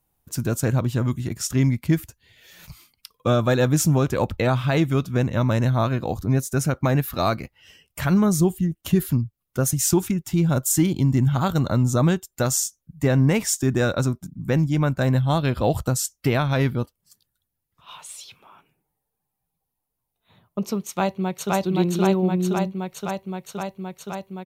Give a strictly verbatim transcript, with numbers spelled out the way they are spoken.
Zu der Zeit habe ich ja wirklich extrem gekifft, äh, weil er wissen wollte, ob er high wird, wenn er meine Haare raucht. Und jetzt deshalb meine Frage, kann man so viel kiffen, dass sich so viel T H C in den Haaren ansammelt, dass der Nächste, der, also wenn jemand deine Haare raucht, dass der high wird? Oh, Simon. Und zum zweiten Mal kriegst du den Leo, zweiten Mal, zweiten Mal, zweiten Mal, zweiten Mal, zweiten Mal,